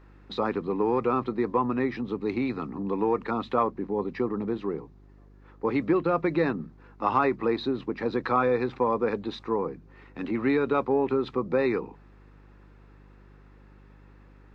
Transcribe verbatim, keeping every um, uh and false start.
the sight of the Lord after the abominations of the heathen, whom the Lord cast out before the children of Israel. For he built up again the high places which Hezekiah his father had destroyed, and he reared up altars for Baal,